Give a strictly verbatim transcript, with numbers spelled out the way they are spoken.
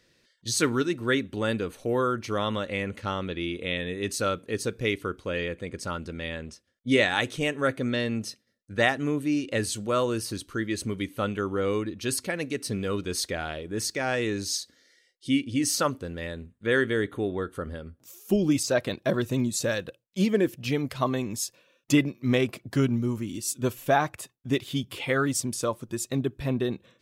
Just a really great blend of horror, drama, and comedy, and it's a it's a pay for play. I think it's on demand. Yeah, I can't recommend that movie as well as his previous movie Thunder Road. Just kind of get to know this guy. This guy is he he's something, man. Very, very cool work from him. Fully second everything you said. Even if Jim Cummings didn't make good movies, the fact that he carries himself with this independent